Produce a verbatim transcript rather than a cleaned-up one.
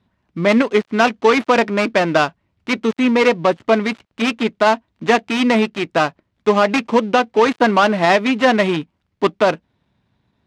ਮੈਨੂੰ ਇਸ ਨਾਲ ਕੋਈ ਫਰਕ ਨਹੀਂ ਪੈਂਦਾ ਕਿ ਤੁਸੀਂ ਮੇਰੇ ਬਚਪਨ ਵਿੱਚ ਕੀ ਕੀਤਾ ਜਾਂ ਕੀ ਨਹੀਂ ਕੀਤਾ। ਤੁਹਾਡੀ ਖੁਦ ਦਾ ਕੋਈ ਸਨਮਾਨ ਹੈ ਵੀ ਜਾਂ ਨਹੀਂ? ਪੁੱਤਰ